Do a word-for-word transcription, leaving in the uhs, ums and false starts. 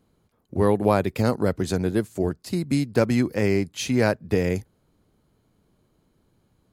Worldwide Account Representative for T B W A Chiat Day,